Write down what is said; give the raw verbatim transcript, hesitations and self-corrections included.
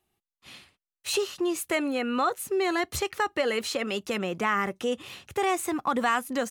Všichni jste mě moc mile překvapili všemi těmi dárky, které jsem od vás dostala.